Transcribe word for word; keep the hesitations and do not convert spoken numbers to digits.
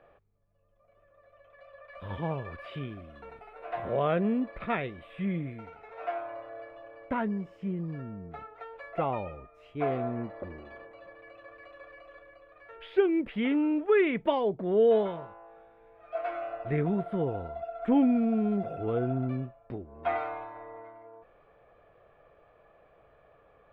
浩气还太虚，丹心照千古。生平未报国，留作忠魂补。